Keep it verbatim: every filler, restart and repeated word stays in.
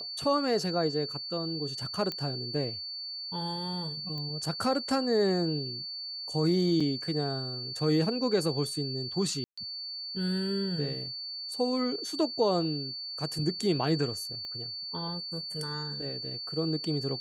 처음에 제가 이제 갔던 곳이 자카르타였는데, 아, 어, 자카르타는 거의 그냥 저희 한국에서 볼 수 있는 도시, 음, 네, 서울 수도권 같은 느낌이 많이 들었어요. 그냥. 아, 그렇구나. 네, 네, 그런 느낌이 들었고.